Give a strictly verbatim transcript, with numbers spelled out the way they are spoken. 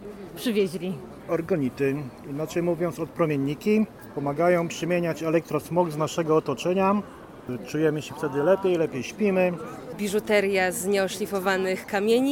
przywieźli. Orgonity, inaczej mówiąc odpromienniki, pomagają przemieniać elektrosmog z naszego otoczenia. Czujemy się wtedy lepiej, lepiej śpimy. Biżuteria z nieoszlifowanych kamieni.